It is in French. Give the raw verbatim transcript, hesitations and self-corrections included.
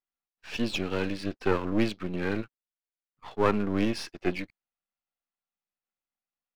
Fils du réalisateur Luis Buñuel, Juan Luis est éducateur.